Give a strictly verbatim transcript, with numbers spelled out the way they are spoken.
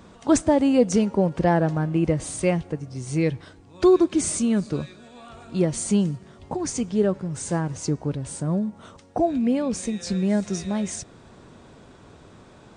Gostaria de encontrar a maneira certa de dizer tudo o que sinto e assim conseguir alcançar seu coração com meus sentimentos mais